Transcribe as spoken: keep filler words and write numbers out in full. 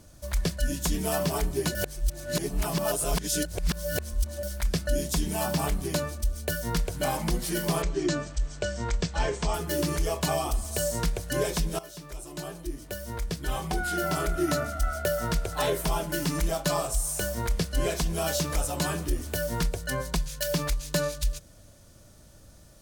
Ichina Monday, Namaza Bishop. Ichina Monday, Namuti Monday. I found the year pass. Ichina Shikaza Monday, Namuti Monday. I found the year pass. Ichina Shikaza Monday.